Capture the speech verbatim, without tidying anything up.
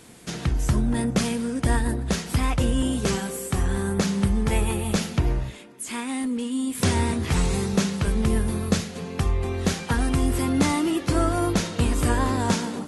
속만 태우던 사이였었는데 참 이상한 건요. 어느새 맘이 통해서